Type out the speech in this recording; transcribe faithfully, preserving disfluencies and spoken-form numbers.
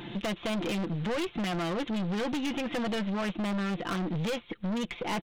that sent in voice memos. We will be using some of those voice memos on this week's episode.